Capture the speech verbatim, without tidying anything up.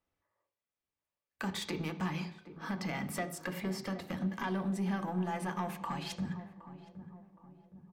Gott steh mir bei, hatte er entsetzt geflüstert, während alle um sie herum leise aufkeuchten.